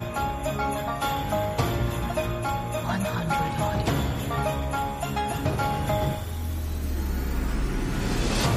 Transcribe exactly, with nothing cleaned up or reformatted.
one hundred oil.